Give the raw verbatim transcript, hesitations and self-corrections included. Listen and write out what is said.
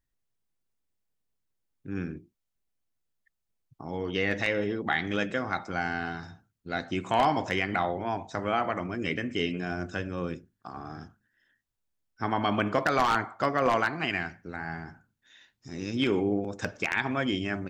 Ừ. Ồ, vậy là theo các bạn lên kế hoạch là là chịu khó một thời gian đầu đúng không? Sau đó bắt đầu mới nghĩ đến chuyện ờ, thuê người. Ờ. Không mà mà mình có cái lo có cái lo lắng này nè là ví dụ thịt chả không nói gì nha,